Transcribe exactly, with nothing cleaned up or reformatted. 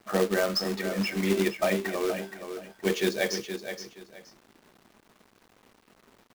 programs into intermediate bytecode, which is execute, execute, execute.